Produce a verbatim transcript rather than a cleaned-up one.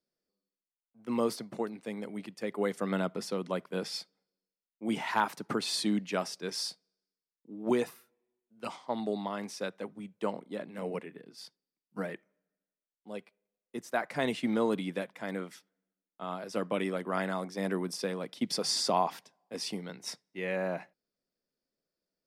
the most important thing that we could take away from an episode like this. We have to pursue justice with the humble mindset that we don't yet know what it is. Right. Like, it's that kind of humility that kind of, uh, as our buddy like Ryan Alexander would say, like keeps us soft as humans. Yeah.